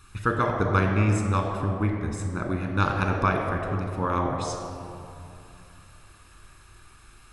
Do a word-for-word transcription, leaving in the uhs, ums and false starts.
I forgot that my knees knocked from weakness and that we had not had a bite for twenty-four hours.